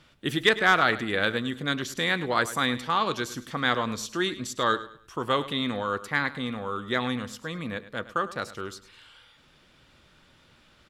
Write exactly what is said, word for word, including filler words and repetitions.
If you get that idea, then you can understand why Scientologists who come out on the street and start provoking or attacking or yelling or screaming at, at protesters